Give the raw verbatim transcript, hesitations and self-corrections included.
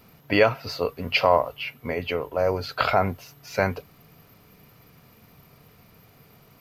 The officer in charge, Major Lewis Hunt, sent